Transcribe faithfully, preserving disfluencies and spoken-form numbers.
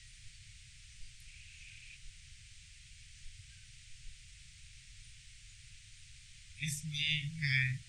इसमें है